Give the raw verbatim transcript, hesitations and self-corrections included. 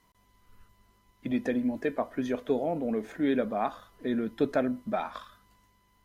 Il est alimenté par plusieurs torrents dont le Fluelabar et le Totaalbaar.